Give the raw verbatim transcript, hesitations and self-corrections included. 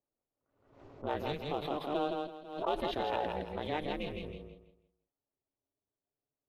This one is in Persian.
وزیر پاسخ داد: پادشاه عزیز، مگر نمی‌بینی